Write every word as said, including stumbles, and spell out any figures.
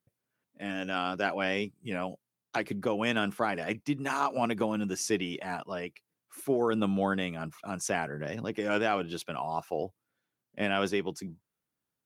And uh, that way, you know, I could go in on Friday. I did not want to go into the city at like four in the morning on, on Saturday. Like uh, that would have just been awful. And I was able to